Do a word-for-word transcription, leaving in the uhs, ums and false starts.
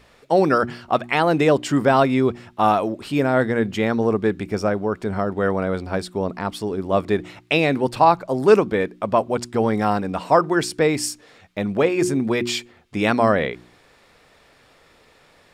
owner of Allendale True Value. Uh, he and I are going to jam a little bit because I worked in hardware when I was in high school and absolutely loved it. And we'll talk a little bit about what's going on in the hardware space and ways in which the M R A